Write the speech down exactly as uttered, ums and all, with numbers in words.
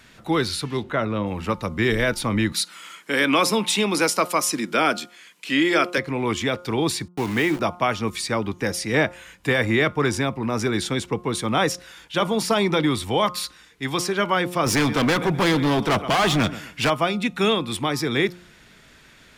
Coisa sobre o Carlão, J B, Edson, amigos. É, nós não tínhamos esta facilidade que a tecnologia trouxe por meio da página oficial do T S E. T R E, por exemplo, nas eleições proporcionais, já vão saindo ali os votos e você já vai fazendo também, acompanhando na outra página, já vai indicando os mais eleitos.